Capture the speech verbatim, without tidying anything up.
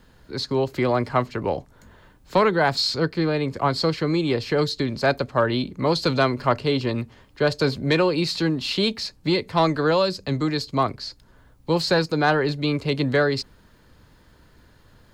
the school feel uncomfortable. Photographs circulating on social media show students at the party, most of them Caucasian, dressed as Middle Eastern sheiks, Viet Cong guerrillas, and Buddhist monks. Wolf says the matter is being taken very seriously.